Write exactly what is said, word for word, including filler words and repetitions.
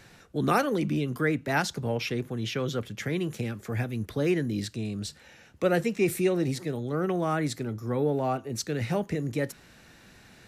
will not only be in great basketball shape when he shows up to training camp for having played in these games, but I think they feel that he's going to learn a lot, he's going to grow a lot, and it's going to help him get